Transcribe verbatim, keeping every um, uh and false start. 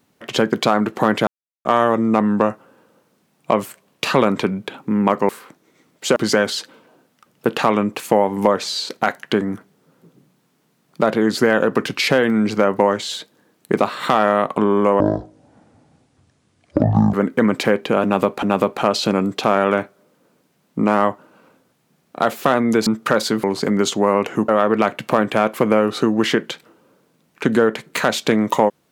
to take the time to point out are a number of talented muggles who possess the talent for voice acting. That is, they are able to change their voice either higher or lower, even imitate another another person entirely. Now, I find this impressive in this world, who I would like to point out for those who wish it, to go to casting corp